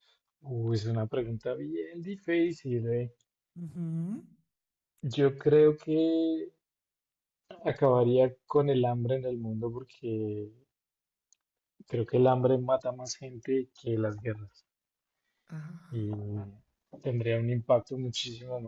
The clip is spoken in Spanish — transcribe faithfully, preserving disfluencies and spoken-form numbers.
Uy, es una pregunta bien difícil, ¿eh? Ujú. Yo creo que acabaría con el hambre en el mundo porque creo que el hambre mata más gente que las guerras y Ah, tendría un impacto muchísimo